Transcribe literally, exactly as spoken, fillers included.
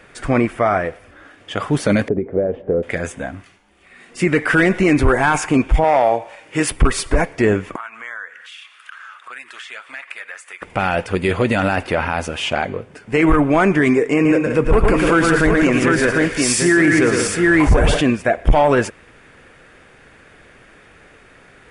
twenty-five. És a huszonötödik verstől kezdem. See, the Corinthians were asking Paul his perspective on marriage. A korintusiak megkérdezték Pált, hogy ő hogyan látja a házasságot. They were wondering, in the, the book of First Corinthians, there's a series of questions that Paul is